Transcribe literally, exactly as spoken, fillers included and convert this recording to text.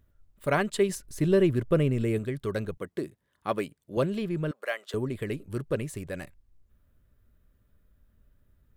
Franchise சில்லறை விற்பனை நிலையங்கள் தொடங்கப்பட்டு, அவை ஒன்லி விமல் பிராண்ட் ஜவுளிகளை விற்பனை செய்தன.